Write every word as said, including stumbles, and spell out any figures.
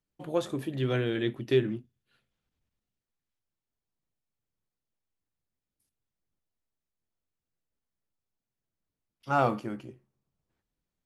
pourquoi Scofield il va le- l'écouter, lui. Ah, ok, ok.